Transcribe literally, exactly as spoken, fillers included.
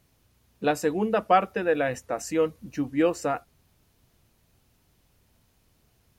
La segunda parte de la estación lluviosa